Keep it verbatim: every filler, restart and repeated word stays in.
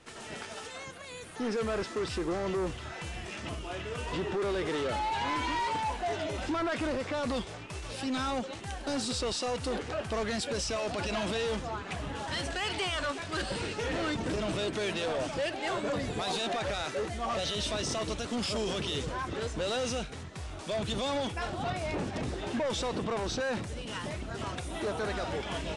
quinze metros por segundo de pura alegria. Manda aquele recado final antes do seu salto para alguém especial, para quem não veio. Eles perderam muito. Quem não veio perdeu, ó. Perdeu muito. Mas vem pra cá, que a gente faz salto até com chuva aqui. Beleza? Vamos que vamos? Bom salto pra você. Obrigada. E até daqui a pouco.